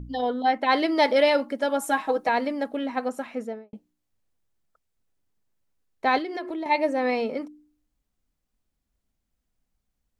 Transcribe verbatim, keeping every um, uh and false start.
لا والله اتعلمنا القرايه والكتابه صح، وتعلمنا كل حاجه صح زمان. تعلمنا كل حاجه زمان انت.